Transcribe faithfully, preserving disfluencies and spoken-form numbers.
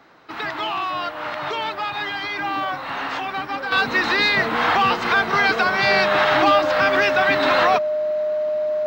گل گل برای ایران. خداداد عزیزی باز هم روی زمین باز هم روی زمین توپ رو